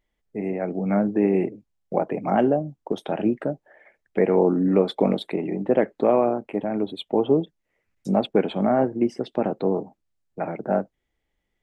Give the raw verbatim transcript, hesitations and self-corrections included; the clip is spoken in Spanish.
eh, algunas de Guatemala, Costa Rica, pero los con los que yo interactuaba, que eran los esposos, unas personas listas para todo, la verdad.